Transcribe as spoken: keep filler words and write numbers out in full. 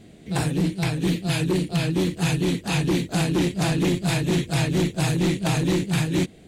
Allez, allez, allez, allez, allez, allez, allez, allez, allez, allez, allez, allez, allez.